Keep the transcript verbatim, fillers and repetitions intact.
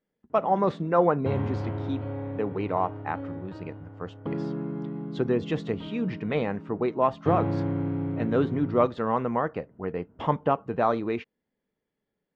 but almost no one manages to keep their weight off after losing it in the first place. So there's just a huge demand for weight loss drugs, and those new drugs are on the market where they pumped up the valuation